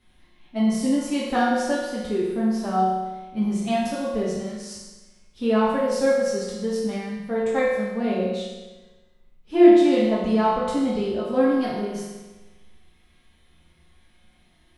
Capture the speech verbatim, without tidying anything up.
And as soon as he had found a substitute for himself in his aunt's little business, he offered his services to this man for a trifling wage. Here Jude had the opportunity of learning at least